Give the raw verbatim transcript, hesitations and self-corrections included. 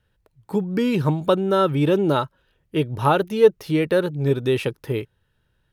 गुब्बी हम्पन्ना वीरन्ना एक भारतीय थिएटर निर्देशक थे।